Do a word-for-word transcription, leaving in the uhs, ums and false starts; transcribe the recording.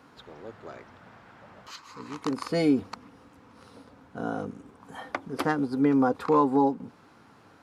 it's going to look like. As you can see, um, this happens to be my twelve volt